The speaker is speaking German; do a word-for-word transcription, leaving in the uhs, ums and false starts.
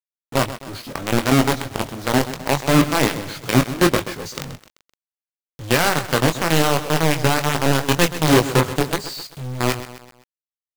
Ja, durch die anderen Rennbus wird dieser noch ausfallfrei und sprengt Silberschwestern. Ja, da muss man ja auch irgendwie sagen, wenn man direkt hier vor ist,